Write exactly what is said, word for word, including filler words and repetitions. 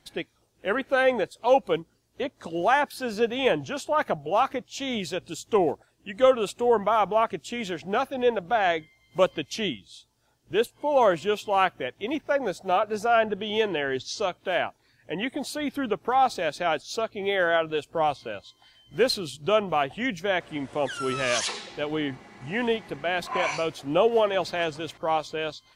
everything that's open, it collapses it in, just like a block of cheese at the store. You go to the store and buy a block of cheese, there's nothing in the bag but the cheese. This floor is just like that. Anything that's not designed to be in there is sucked out. And you can see through the process how it's sucking air out of this process. This is done by huge vacuum pumps we have that we're unique to Bass Cat boats. No one else has this process.